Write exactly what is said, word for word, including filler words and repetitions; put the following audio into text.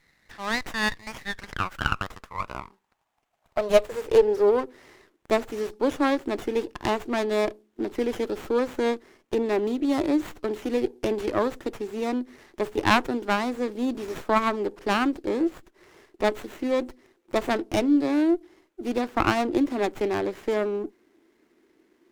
heute nicht wirklich aufgearbeitet wurde. Und jetzt ist es eben so, dass dieses Buschholz natürlich erstmal eine natürliche Ressource in Namibia ist und viele N G Os kritisieren, dass die Art und Weise, wie dieses Vorhaben geplant ist, dazu führt, dass am Ende wieder vor allem internationale Firmen